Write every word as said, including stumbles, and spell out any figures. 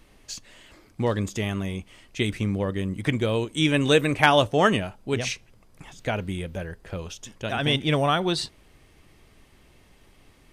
Morgan Stanley, J P Morgan. You can go even live in California, which yep. has got to be a better coast. I mean, think? you know, when I was